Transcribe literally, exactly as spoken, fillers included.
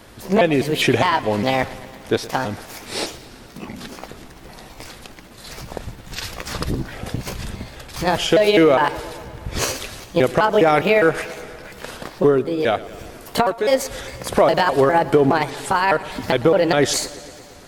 Menus we should have one there this time. Now I'll show you, uh, you know, probably out here where the uh, tarp is. It's probably about where I build my fire. I built a nice